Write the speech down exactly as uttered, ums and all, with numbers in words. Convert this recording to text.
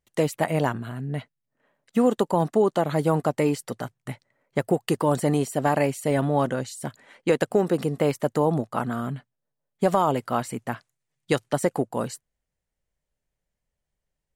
yhteistä elämäänne. Juurtukoon puutarha, jonka te istutatte, ja kukkikoon se niissä väreissä ja muodoissa, joita kumpikin teistä tuo mukanaan, ja vaalikaa sitä, jotta se kukoistaa.